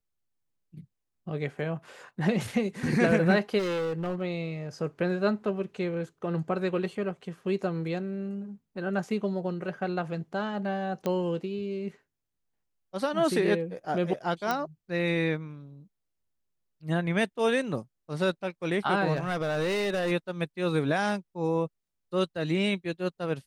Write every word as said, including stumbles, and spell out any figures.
Oh, qué feo. La verdad es que no me sorprende tanto porque pues, con un par de colegios a los que fui también eran así como con rejas en las ventanas, todo gris. O sea, no, sí, Así eh, que eh, a- me eh, puedo acá imaginar. eh, mm, en anime es todo lindo. O sea, está el colegio Ah, con ya. una paradera, ellos están vestidos de blanco, todo está limpio, todo está